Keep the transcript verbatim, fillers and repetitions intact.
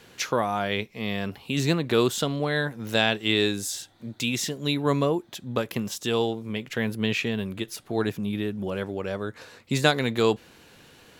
try, and he's going to go somewhere that is decently remote, but can still make transmission and get support if needed, whatever, whatever. He's not going to go